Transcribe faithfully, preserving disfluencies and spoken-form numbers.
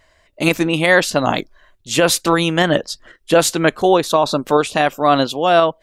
Anthony Harris tonight, just three minutes. Justin McCoy saw some first half run as well.